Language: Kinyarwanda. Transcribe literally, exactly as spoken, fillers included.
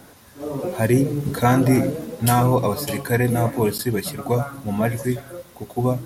Hari kandi n'aho abasirikare n'abapolisi bashyirwa mu majwi ku kuba